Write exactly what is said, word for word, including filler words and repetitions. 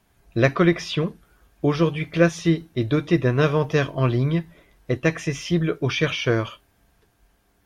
La collection, aujourd'hui classée et dotée d'un inventaire en ligne, est accessible aux chercheurs.